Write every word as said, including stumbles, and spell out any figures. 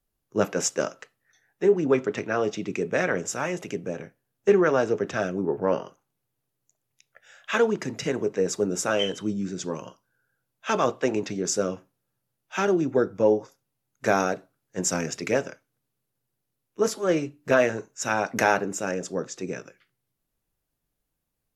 left us stuck. Then we wait for technology to get better and science to get better, then realize over time we were wrong. How do we contend with this when the science we use is wrong? How about thinking to yourself, how do we work both God and science together? Let's way God and science works together.